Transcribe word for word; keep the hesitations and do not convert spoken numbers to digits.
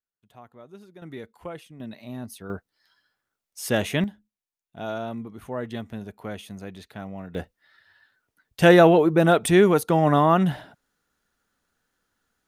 to talk about. This is going to be a question and answer session. Um, but before I jump into the questions, I just kind of wanted to tell y'all what we've been up to, what's going on.